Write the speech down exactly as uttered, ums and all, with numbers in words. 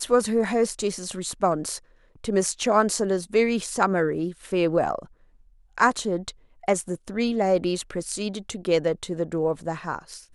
This was her hostess's response to Miss Chancellor's very summary farewell, uttered as the three ladies proceeded together to the door of the house.